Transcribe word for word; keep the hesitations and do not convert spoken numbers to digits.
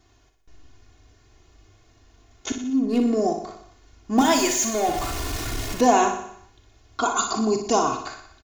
Не мог. Майя смог. Да. Как мы так?